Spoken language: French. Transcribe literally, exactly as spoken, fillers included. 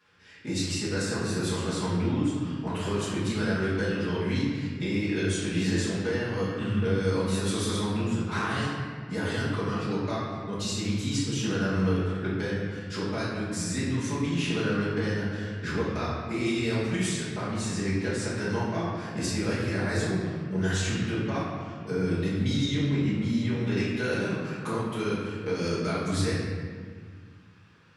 Et ce qui s'est passé en mille neuf cent soixante-douze, entre ce que dit Madame Le Pen aujourd'hui et euh, ce que disait son père mmh. euh, en mille neuf cent soixante-douze, ah, rien. Il n'y a rien de commun. Je ne vois pas d'antisémitisme chez Madame Le Pen. Je ne vois pas de xénophobie chez Madame Le Pen. Je ne vois pas. Et en plus, parmi ses électeurs, certainement pas. Et c'est vrai qu'il a raison. On n'insulte pas euh, des millions et des millions d'électeurs quand euh, euh, bah, vous êtes